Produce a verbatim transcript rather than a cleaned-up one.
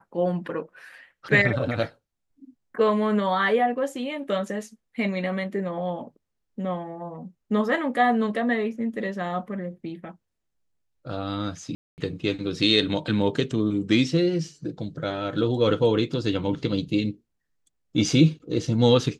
compro. Pero como no hay algo así, entonces genuinamente no, no, no sé, nunca, nunca me he visto interesada por el FIFA. Ah, sí, te entiendo. Sí, el, mo- el modo que tú dices de comprar los jugadores favoritos se llama Ultimate Team. Y sí, ese modo es el